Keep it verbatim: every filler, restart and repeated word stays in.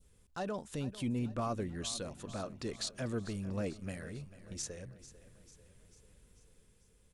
"I don't think you need bother yourself about Dick's ever being late, Mary," he said.